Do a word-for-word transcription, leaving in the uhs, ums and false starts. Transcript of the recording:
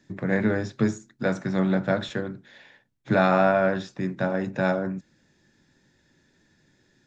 Superhéroes, pues las que son live action, Flash, Teen Titans.